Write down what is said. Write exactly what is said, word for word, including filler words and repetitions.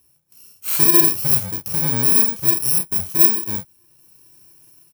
Should it have become known to Apple